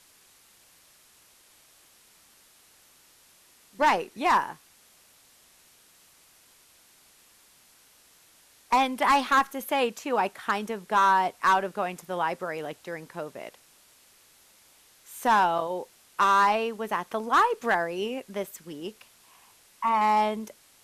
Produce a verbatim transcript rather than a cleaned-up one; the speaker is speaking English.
Right, yeah. And I have to say, too, I kind of got out of going to the library, like, during COVID. So I was at the library this week, and